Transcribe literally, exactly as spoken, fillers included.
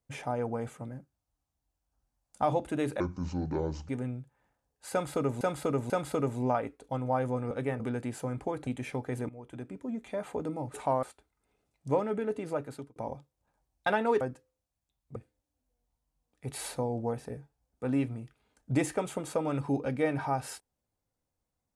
shy away from it. I hope today's episode has given some sort of some sort of some sort of light on why vulnerability again vulnerability is so important to showcase it more to the people you care for the most. Hard. Vulnerability is like a superpower, and I know it. It's so worth it. Believe me. This comes from someone who again has